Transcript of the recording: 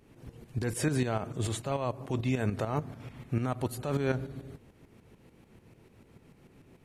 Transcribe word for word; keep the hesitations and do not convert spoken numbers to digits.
Decyzja została podjęta na podstawie